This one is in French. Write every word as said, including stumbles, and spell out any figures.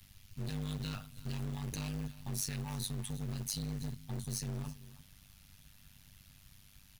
demanda l'Harmental en serrant à son tour Mathilde entre ses bras.